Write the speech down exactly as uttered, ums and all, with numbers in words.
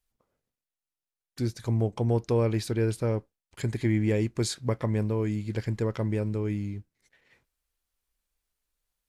Este, como, como toda la historia de esta gente que vivía ahí, pues va cambiando y la gente va cambiando y